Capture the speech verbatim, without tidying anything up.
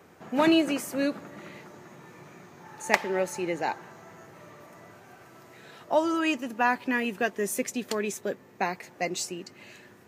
One easy swoop, second row seat is up. All the way to the back now you've got the sixty forty split back bench seat.